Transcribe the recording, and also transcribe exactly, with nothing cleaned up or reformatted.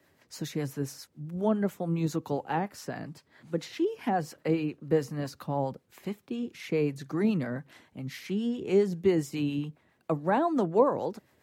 So she has this wonderful musical accent, but she has a business called Fifty Shades Greener, and she is busy around the world